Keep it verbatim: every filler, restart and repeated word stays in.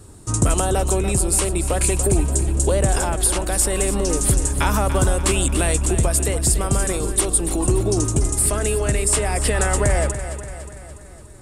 Mama la Colizo, Cindy, Patle Cool. Where the apps, won't I sell a move? I hop on a beat like Upa Steps. My money, Totum Kulugu. Funny when they say I cannot rap.